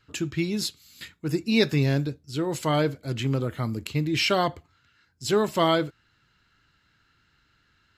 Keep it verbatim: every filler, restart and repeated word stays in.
two P's with the E at the end, zero five at gmail dot com. The Candy Shop, zero five